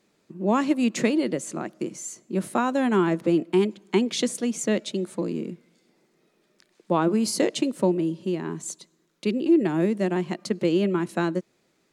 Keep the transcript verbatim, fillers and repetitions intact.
Why have you treated us like this? Your father and I have been anxiously searching for you." "Why were you searching for me?" he asked. "Didn't you know that I had to be in my father's?"